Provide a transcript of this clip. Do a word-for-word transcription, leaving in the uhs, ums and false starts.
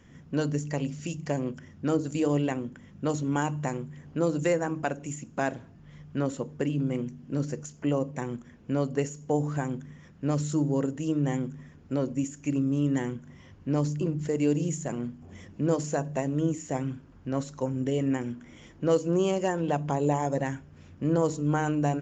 nos descalifican, nos violan, nos matan, nos vedan participar, nos oprimen, nos explotan, nos despojan, nos subordinan, nos discriminan, nos inferiorizan, nos satanizan, nos condenan, nos niegan la palabra, nos mandan